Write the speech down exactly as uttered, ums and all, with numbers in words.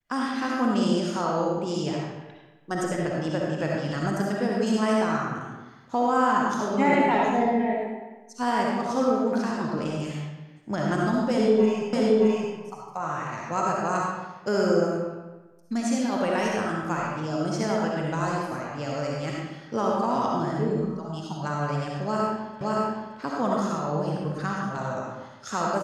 อ่ะถ้าคนนี้เขาดีอ่ะมันจะเป็นแบบนี้แบบนี้แบบนี้นะมันจะไม่เป็นวิ่งไล่ตามเพราะว่าเขารู้ใช่ค่ะใช่ใช่ใช่เพราะเขารู้คุณค่าของตัวเองไงเหมือนมันต้องเป็นจริงเป็นสองฝ่ายอะว่าแบบว่าเออไม่ใช่เราไปไล่ตามฝ่ายเดียวไม่ใช่เราไปเป็นบ้าอยู่ฝ่ายเดียวอะไรเงี้ยเราก็เหมือนอืมตรงนี้ของเราอะไรเงี้ยเพราะว่าว่าถ้าคนเขาเห็นคุณค่าของเราอะเขาก็